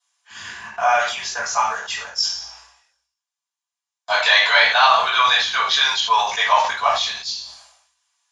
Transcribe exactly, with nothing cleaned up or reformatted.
uh, use their Sonder insurance. Okay, great. Now that we're done with the introductions, we'll kick off the questions.